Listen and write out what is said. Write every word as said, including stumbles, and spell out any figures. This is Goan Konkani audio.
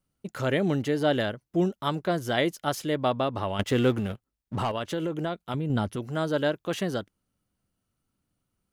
खरें म्हणचें जाल्यार, पूण आमकां जायच आसलें बाबा भावाचें लग्न, भावाच्या लग्नाक आमी नाचूंक ना जाल्यार कशें जात